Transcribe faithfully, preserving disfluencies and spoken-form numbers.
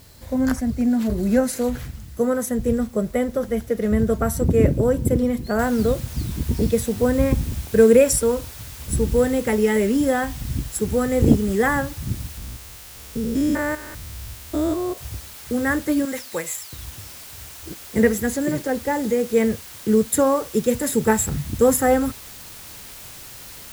¿Cómo no sentirnos orgullosos? ¿Cómo no sentirnos contentos de este tremendo paso que hoy Chelín está dando y que supone progreso, supone calidad de vida, supone dignidad y un antes y un después? En representación de nuestro alcalde, quien luchó y que esta es su casa. Todos sabemos